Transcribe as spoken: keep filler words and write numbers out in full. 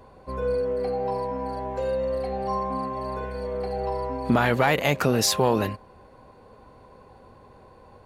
My right ankle is swollen.